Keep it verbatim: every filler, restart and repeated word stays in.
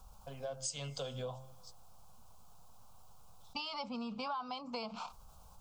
realidad siento yo. Sí, definitivamente.